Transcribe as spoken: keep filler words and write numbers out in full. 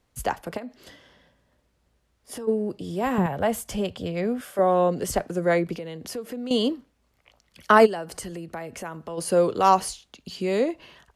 step, okay? So yeah, let's take you from the step of the very beginning. So for me, I love to lead by example. So last year,